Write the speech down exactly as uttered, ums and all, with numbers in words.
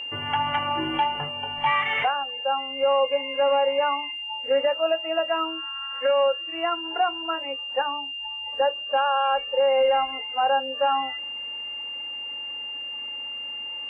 शान्तं योगीन्द्रवर्यं द्विजकुलतिलकं श्रोत्रियं ब्रह्मनिष्ठं दत्तात्रेयं स्मरन्तं